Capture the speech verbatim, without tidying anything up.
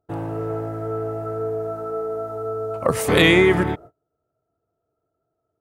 Our favorite